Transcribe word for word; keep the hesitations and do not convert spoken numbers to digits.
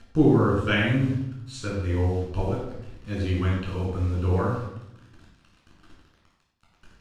"Poor thing," said the old poet as he went to open the door.